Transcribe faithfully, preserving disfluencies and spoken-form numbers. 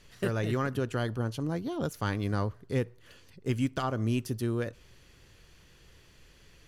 They're like, you want to do a drag brunch? I'm like, yeah, that's fine. You know, it, if you thought of me to do it,